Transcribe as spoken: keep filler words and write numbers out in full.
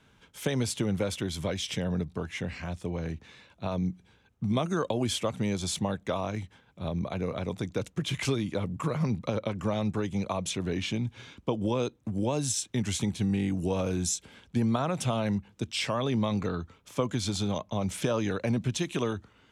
famous to investors, vice chairman of Berkshire Hathaway. Um, Munger always struck me as a smart guy. Um, I don't. I don't think that's particularly a, ground, a, a groundbreaking observation. But what was interesting to me was the amount of time that Charlie Munger focuses on, on failure, and in particular,